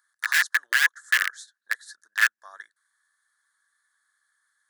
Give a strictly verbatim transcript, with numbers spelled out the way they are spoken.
The husband walked first, next to the dead body.